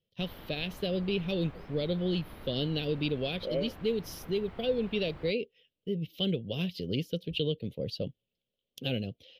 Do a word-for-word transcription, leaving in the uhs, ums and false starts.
how fast that would be, how incredibly fun that would be to watch. Right. At least they would they would probably wouldn't be that great. They'd be fun to watch at least. That's what you're looking for. So I don't know.